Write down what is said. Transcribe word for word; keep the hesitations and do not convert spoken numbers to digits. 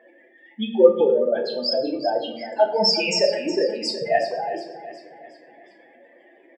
incorporando a responsabilidade, a consciência, isso, isso, isso, isso, isso.